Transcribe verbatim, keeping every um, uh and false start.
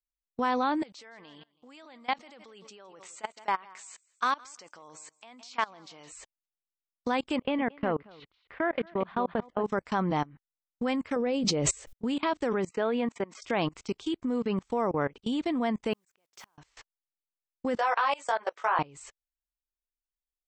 While on the journey, we'll inevitably deal with setbacks, obstacles, and challenges. Like an inner coach, courage will help us overcome them. When courageous, we have the resilience and strength to keep moving forward even when things get tough. With our eyes on the prize,